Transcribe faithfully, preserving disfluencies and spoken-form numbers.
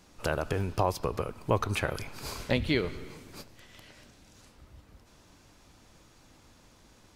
that up in Paul's boat. Welcome, Charlie. Thank you.